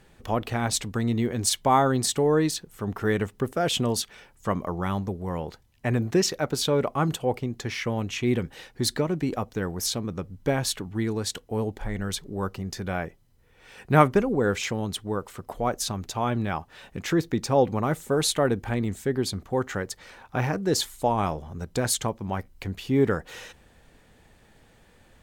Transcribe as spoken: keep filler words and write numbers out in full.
podcast bringing you inspiring stories from creative professionals from around the world. And in this episode, I'm talking to Sean Cheetham, who's got to be up there with some of the best realist oil painters working today. Now, I've been aware of Sean's work for quite some time now, and truth be told, when I first started painting figures and portraits, I had this file on the desktop of my computer.